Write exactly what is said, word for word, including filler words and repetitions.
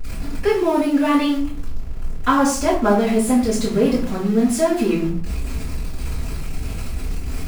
Good morning, Granny. Our stepmother has sent us to wait upon you and serve you.